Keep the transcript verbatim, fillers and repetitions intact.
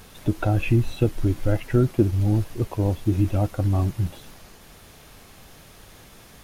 is Tokachi Sub-Prefecture to the north across the Hidaka Mountains.